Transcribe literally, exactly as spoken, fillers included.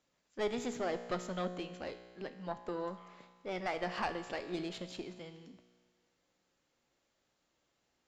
So like this is for like personal things like like motto. Then like the heart is like relationships, then